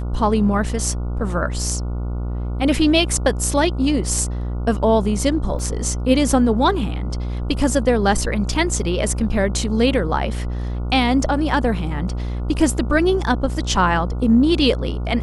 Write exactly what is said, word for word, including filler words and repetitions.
polymorphous, perverse. And if he makes but slight use of all these impulses, it is on the one hand because of their lesser intensity as compared to later life, and on the other hand because the bringing up of the child immediately and